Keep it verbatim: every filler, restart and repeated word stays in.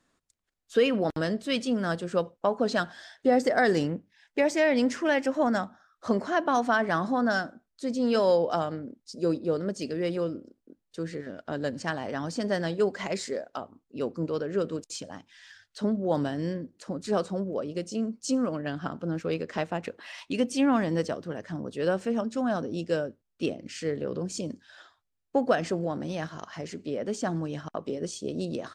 所以我们最近呢，就说包括像 B R C 二零 B R C 二零 出来之后呢，很快爆发，然后呢，最近又嗯有有那么几个月又就是呃冷下来，然后现在呢又开始呃有更多的热度起来。从我们从至少从我一个金金融人哈，不能说一个开发者，一个金融人的角度来看，我觉得非常重要的一个点是流动性。不管是我们也好，还是别的项目也好，别的协议也好，